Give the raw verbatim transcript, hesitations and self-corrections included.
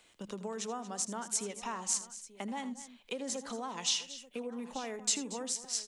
But the bourgeois must not see it pass, and then it is a calash. It would require two horses.